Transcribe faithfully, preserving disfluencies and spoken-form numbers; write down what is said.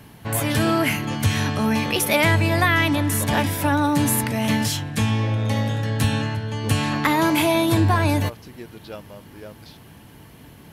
Or erase every line and start from scratch. I'm hanging by a... Artık yedi canlandı yanlış.